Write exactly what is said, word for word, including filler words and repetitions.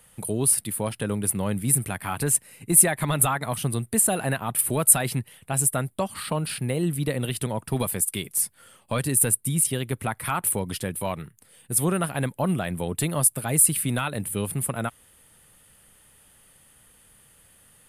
Groß, die Vorstellung des neuen Wiesenplakates, ist ja, kann man sagen, auch schon so ein bisschen eine Art Vorzeichen, dass es dann doch schon schnell wieder in Richtung Oktoberfest geht. Heute ist das diesjährige Plakat vorgestellt worden. Es wurde nach einem Online-Voting aus dreißig Finalentwürfen von einer